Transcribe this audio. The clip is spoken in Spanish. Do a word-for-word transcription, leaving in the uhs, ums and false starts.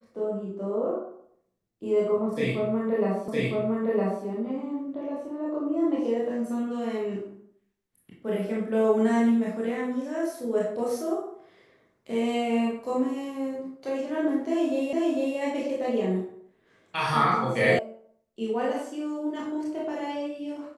y todo, y de cómo se Sí, forman relaciones en relación a la comida, me quedé pensando en, por ejemplo, una de mis mejores amigas, su esposo, eh, come tradicionalmente y ella, y ella es vegetariana. ajá, ok. Entonces, igual ha sido un ajuste para ellos